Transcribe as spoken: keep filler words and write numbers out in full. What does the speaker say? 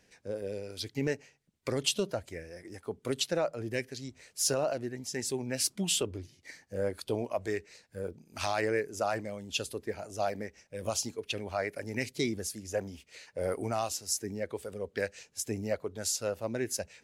řekněme, proč to tak je? Jako, proč teda lidé, kteří zcela evidentně nejsou nespůsobilí k tomu, aby hájili zájmy, oni často ty zájmy vlastních občanů hájit ani nechtějí ve svých zemích. U nás, stejně jako v Evropě, stejně jako dnes v Americe.